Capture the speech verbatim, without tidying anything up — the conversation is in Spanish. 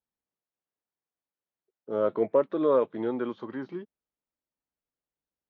Ah, comparto la opinión del oso grizzly.